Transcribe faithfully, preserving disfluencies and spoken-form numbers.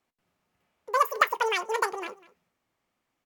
Да я всегда все понимаю, иногда не понимаю.